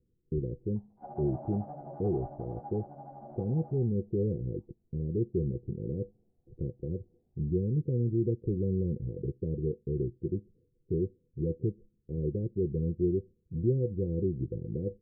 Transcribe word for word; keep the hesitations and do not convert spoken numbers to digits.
ulaşım, eğitim, ev eşyası, sanat ve mesleğe ait alet ve makineler, kitaplar, güvenlik amacıyla kullanılan aletler ve elektrik, su, yakıt, aidat ve benzeri diğer cari giderler,